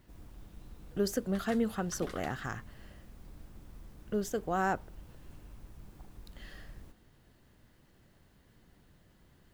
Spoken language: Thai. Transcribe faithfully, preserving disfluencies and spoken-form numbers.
รู้สึกไม่ค่อยมีความสุขเลยอะค่ะรู้สึกว่า